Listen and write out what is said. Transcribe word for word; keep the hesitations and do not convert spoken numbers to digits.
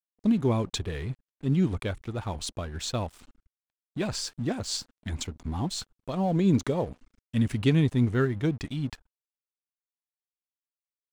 Let me go out to-day, and you look after the house by yourself." "Yes, yes," answered the Mouse, "by all means go, and if you get anything very good to eat."